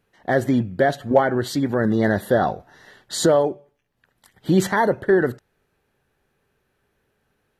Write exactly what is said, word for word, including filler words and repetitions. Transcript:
as the best wide receiver in the N F L. So he's had a period of